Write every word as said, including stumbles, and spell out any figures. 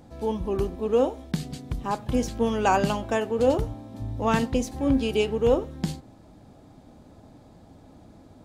spoon হলুদ গুঁড়ো, half টি spoon লাল লঙ্কার গুঁড়ো, ওয়ান টি স্পুন জিরে গুঁড়ো,